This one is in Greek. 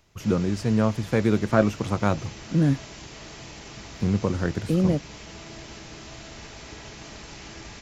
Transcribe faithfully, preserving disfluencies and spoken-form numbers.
που συντονίζεσαι, νιώθεις φεύγει το κεφάλι σου προς τα κάτω. Ναι. Είναι πολύ χαρακτηριστικό. Είναι